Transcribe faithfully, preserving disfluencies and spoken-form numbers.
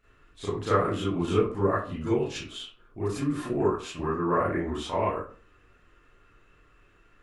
Sometimes it was up rocky gulches or through forests where the riding was hard.